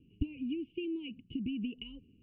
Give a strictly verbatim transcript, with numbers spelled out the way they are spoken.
But you seem like to be the out